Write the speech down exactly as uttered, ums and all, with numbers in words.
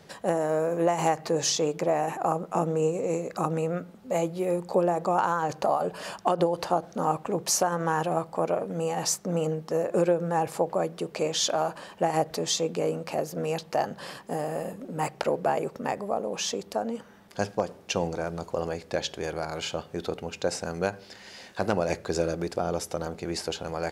lehetőségre, ami, ami egy kollega által adódhatna a klub számára, akkor mi ezt mind örömmel fogadjuk, és a lehetőségeinkhez mérten megpróbáljuk megvalósítani. Hát vagy Csongrádnak valamelyik testvérvárosa jutott most eszembe. Hát nem a legközelebb itt választanám ki biztos, hanem a